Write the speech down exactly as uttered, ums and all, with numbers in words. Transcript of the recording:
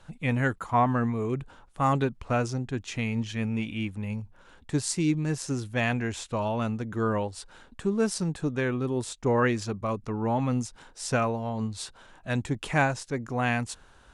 in her calmer mood, found it pleasant to change in the evening, to see Missus van der Staal and the girls, to listen to their little stories about the Romans' salons, and to cast a glance